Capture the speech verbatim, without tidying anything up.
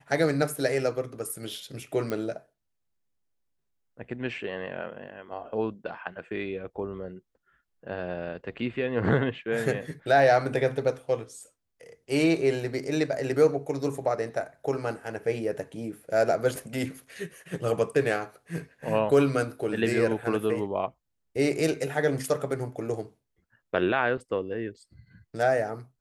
حاجة من نفس العيلة برضه، بس مش مش كولمان لا. اكيد مش يعني، يعني معهود، حنفيه، كولمان، آه، تكييف يعني. مش فاهم يعني. لا يا عم انت كده بتبعد خالص. ايه اللي بي... إيه اللي بقى اللي بيربط كل دول في بعض؟ انت كولمان حنفية تكييف، آه لا مش تكييف. لخبطتني يا عم. اه، كولمان اللي كولدير بيربوا كل دول حنفية. ببعض. ايه ايه الحاجة المشتركة بينهم كلهم؟ بلاعه يا اسطى ولا ايه يا اسطى؟ لا يا عم.